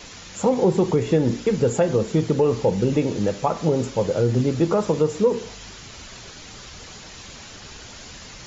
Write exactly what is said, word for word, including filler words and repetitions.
Some also question if the site was suitable for building in apartments for the elderly because of the slope.